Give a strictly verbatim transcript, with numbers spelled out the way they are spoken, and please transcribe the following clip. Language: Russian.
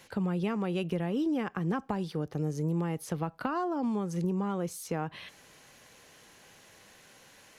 Моя, моя героиня, она поет, она занимается вокалом, занималась